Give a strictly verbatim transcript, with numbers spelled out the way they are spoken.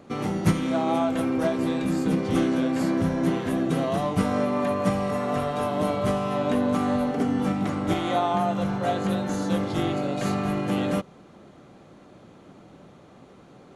We are the presence of Jesus in the world. We are the presence of Jesus.